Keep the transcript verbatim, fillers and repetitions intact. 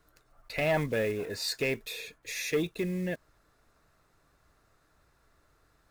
Tambay escaped shaken